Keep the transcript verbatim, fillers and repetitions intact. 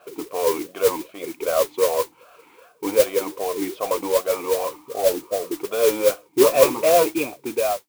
ett par grundfint gräs och, och härjar på midsommardagar och allt sånt. Det är, är, är inte det